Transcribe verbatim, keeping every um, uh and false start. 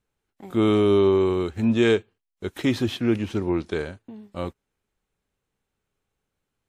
네. 그 현재 케이스 신뢰 지수를 볼 때 음. 어,